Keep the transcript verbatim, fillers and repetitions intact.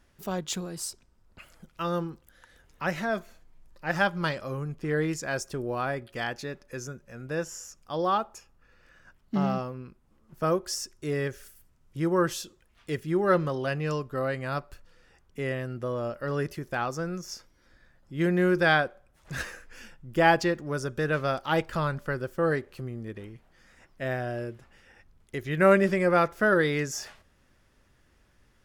choice. Um, I have I have my own theories as to why Gadget isn't in this a lot. Mm-hmm. Um, folks, if you were if you were a millennial growing up in the early two thousands, you knew that Gadget was a bit of an icon for the furry community. And if you know anything about furries,